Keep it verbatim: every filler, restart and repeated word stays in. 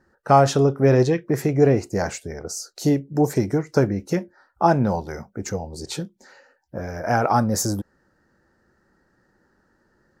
karşılık verecek bir figüre ihtiyaç duyarız. Ki bu figür tabii ki anne oluyor birçoğumuz için. Eğer annesiz